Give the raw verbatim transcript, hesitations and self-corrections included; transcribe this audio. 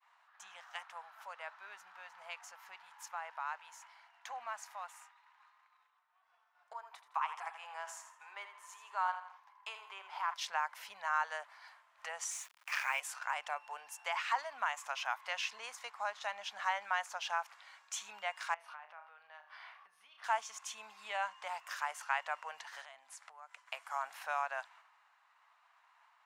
Die Rettung vor der bösen, bösen Hexe für die zwei Barbies, Thomas Voss. Und weiter ging es mit Siegern in dem Herzschlagfinale des Kreisreiterbunds, der Hallenmeisterschaft, der schleswig-holsteinischen Hallenmeisterschaft, Team der Kreisreiterbünde. Siegreiches Team hier, der Kreisreiterbund Rendsburg-Eckernförde.